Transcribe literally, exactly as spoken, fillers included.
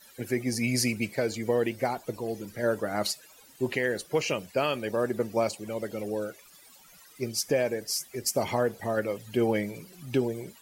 Config is easy because you've already got the golden paragraphs. Who cares? Push them. Done. They've already been blessed. We know they're going to work. Instead, it's it's the hard part of doing doing